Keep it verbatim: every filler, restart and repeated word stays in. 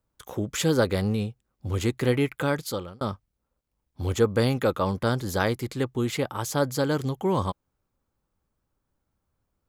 खुबश्या जाग्यांनी म्हजें क्रेडिट कार्ड चलना. म्हज्या बँक अकावंटांत जाय तितले पयशे आसात जाल्यार नकळो हांव.